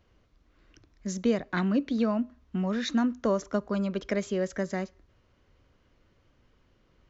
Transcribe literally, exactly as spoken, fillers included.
сбер а мы пьем можешь нам тост какой нибудь красивый сказать